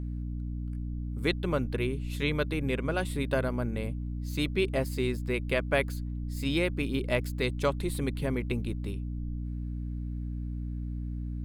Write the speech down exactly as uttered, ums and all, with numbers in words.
ਵਿੱਤ ਮੰਤਰੀ ਸ਼੍ਰੀਮਤੀ ਨਿਰਮਲਾ ਸੀਤਾਰਮਨ ਨੇ ਸੀਪੀਐੱਸਈਜ਼ ਦੇ ਕੈਪੇਕਸ ਸੀਏਪੀਈਐਕਸ ਤੇ ਚੌਥੀ ਸਮੀਖਿਆ ਮੀਟਿੰਗ ਕੀਤੀ